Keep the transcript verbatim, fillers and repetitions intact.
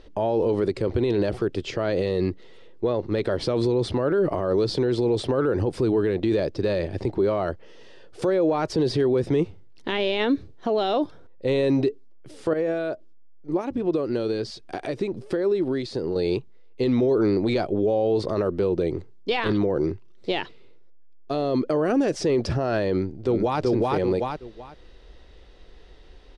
all over the company in an effort to try and, well, make ourselves a little smarter, our listeners a little smarter, and hopefully we're going to do that today. I think we are. Freya Watson is here with me. I am. Hello. And Freya, a lot of people don't know this. I think fairly recently in Morton, we got walls on our building. Yeah. In Morton. Yeah. Um, around that same time, the Watson the Wat- family... Wat- Wat-